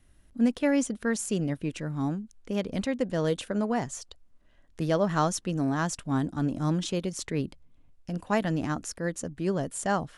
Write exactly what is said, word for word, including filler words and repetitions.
When the Careys had first seen their future home, they had entered the village from the west, the yellow house being the last one on the elm-shaded street, and quite on the outskirts of Beulah itself.